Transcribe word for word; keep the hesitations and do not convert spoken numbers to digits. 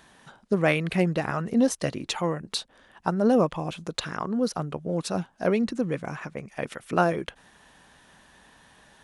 The rain came down in a steady torrent, and the lower part of the town was under water owing to the river having overflowed.